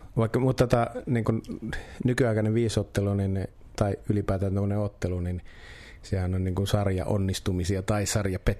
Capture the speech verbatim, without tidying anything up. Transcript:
Vaikka, mutta tota, niin kuin nykyaikainen viisottelu niin, tai ylipäätään tämmöinen ottelu, niin sehän on niin kuin sarja onnistumisia tai sarja